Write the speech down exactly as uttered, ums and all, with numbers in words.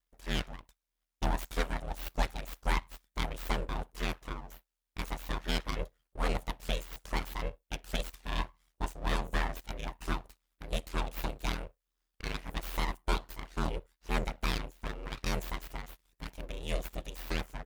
tablet. It was covered with splitting scraps that resembled tadpoles. As it so happened, one of the priests present, the priest her, was well versed in the occult, and he carried some down. I have a set of books at home handed down from my ancestors that can be used to decipher